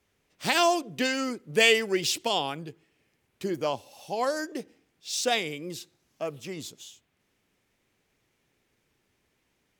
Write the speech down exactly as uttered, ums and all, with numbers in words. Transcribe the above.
How do they respond to the hard sayings of Jesus?